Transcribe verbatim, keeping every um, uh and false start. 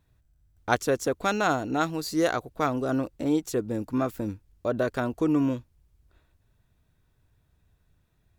Akyerɛkyerɛkwan a n'ahosuo yɛ akokɔangua no ani kyerɛ benkum afa mu. Ɔda kanko no mu.